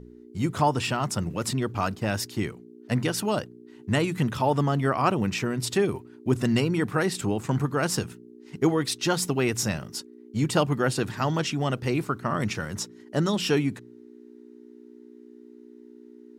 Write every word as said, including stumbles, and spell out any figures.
You call the shots on what's in your podcast queue. And guess what? Now you can call them on your auto insurance too with the Name Your Price tool from Progressive. It works just the way it sounds. You tell Progressive how much you want to pay for car insurance, and they'll show you.